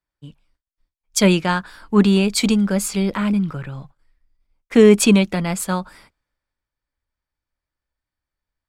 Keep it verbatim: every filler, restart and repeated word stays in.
저희가 우리의 줄인 것을 아는 거로 그 진을 떠나서